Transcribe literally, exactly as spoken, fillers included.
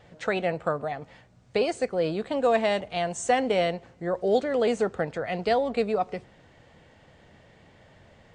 trade-in program. Basically, you can go ahead and send in your older laser printer and Dell will give you up to